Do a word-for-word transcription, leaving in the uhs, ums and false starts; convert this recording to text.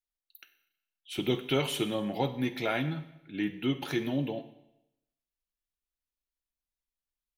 Ce docteur se nomme Rodney Cline, les deux prénoms dont